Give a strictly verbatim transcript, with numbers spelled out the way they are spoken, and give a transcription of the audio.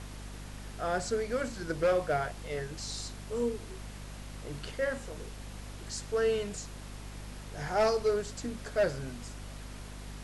Uh, so he goes to the bell guy and slowly and carefully explains how those two cousins